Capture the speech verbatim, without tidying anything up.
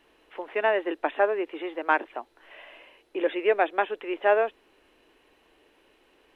Funciona desde el pasado dieciséis de marzo y los idiomas más utilizados